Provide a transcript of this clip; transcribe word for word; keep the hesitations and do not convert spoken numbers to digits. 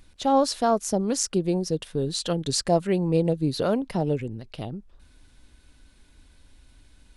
Charles felt some misgivings at first on discovering men of his own color in the camp.